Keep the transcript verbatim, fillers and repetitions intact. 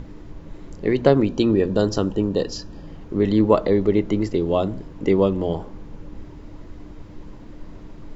Every time we think we have done something that's really what everybody thinks they want, they want more.